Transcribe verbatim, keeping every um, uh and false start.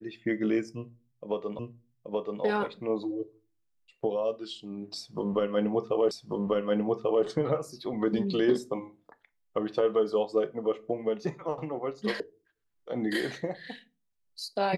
nicht viel gelesen, aber dann, aber dann auch Ja, echt nur so sporadisch und weil meine Mutter weiß, weil meine Mutter wollte, dass ich unbedingt lese, dann habe ich teilweise auch Seiten übersprungen, weil ich einfach nur wollte, dass es zu Ende geht. stark.